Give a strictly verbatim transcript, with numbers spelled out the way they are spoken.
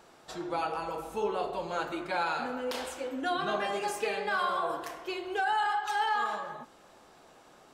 Natural allo full automatica. No me digas que no, no, no me digas que no, que no.